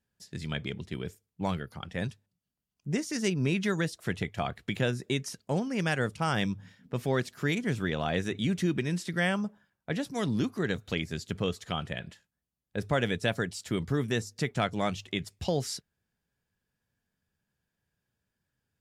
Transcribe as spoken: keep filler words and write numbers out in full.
as you might be able to with longer content. This is a major risk for TikTok because it's only a matter of time before its creators realize that YouTube and Instagram are just more lucrative places to post content. As part of its efforts to improve this, TikTok launched its Pulse